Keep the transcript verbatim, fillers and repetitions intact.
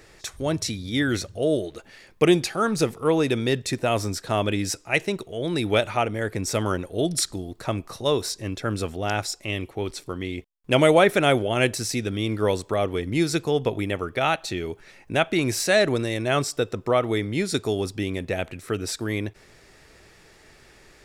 twenty years old. But in terms of early to mid two thousands comedies, I think only Wet Hot American Summer and Old School come close in terms of laughs and quotes for me. Now, my wife and I wanted to see the Mean Girls Broadway musical, but we never got to. And that being said, when they announced that the Broadway musical was being adapted for the screen,